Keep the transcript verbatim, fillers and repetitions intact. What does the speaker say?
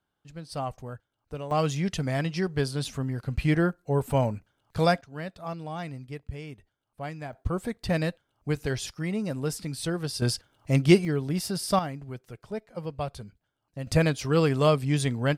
management software that allows you to manage your business from your computer or phone. Collect rent online and get paid. Find that perfect tenant with their screening and listing services and get your leases signed with the click of a button. And tenants really love using Rent